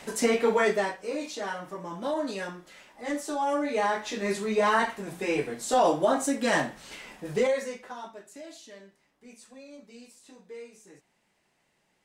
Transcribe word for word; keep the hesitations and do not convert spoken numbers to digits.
to take away that H atom from ammonium, and so our reaction is reactant favored. So once again, there's a competition between these two bases.